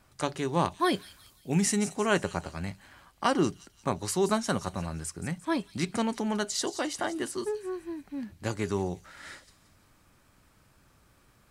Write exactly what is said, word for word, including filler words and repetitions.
かけは、はい、お店に来られた方がね、ある、まあ、ご相談者の方なんですけどね、はい、実家の友達紹介したいんです、うんうんうんうん、だけど